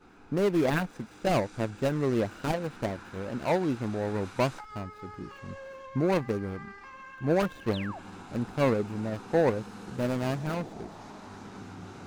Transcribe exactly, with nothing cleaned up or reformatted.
may the axe itself have generally a higher factor and always a more robust constitution, more vigor, more strength and courage in their forests than in our houses.